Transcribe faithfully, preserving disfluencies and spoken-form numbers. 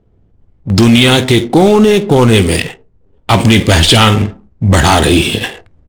दुनिया के कोने कोने में अपनी पहचान बढ़ा रही है।